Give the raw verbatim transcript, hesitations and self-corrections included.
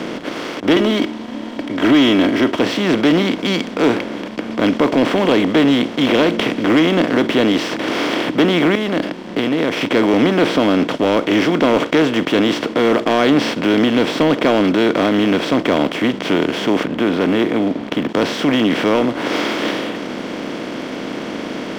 Benny Green, je précise Benny I E, à ne pas confondre avec Benny Y Green, le pianiste. Benny Green est né à Chicago en mille neuf cent vingt-trois et joue dans l'orchestre du pianiste Earl Hines de mille neuf cent quarante-deux à mille neuf cent quarante-huit, euh, sauf deux années où il passe sous l'uniforme.